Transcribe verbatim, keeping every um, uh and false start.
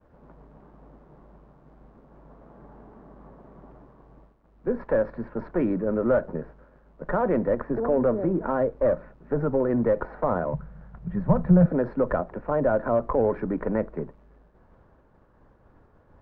This test is for speed and alertness. The card index is called a V I F, Visible Index File, which is what telephonists look up to find out how a call should be connected.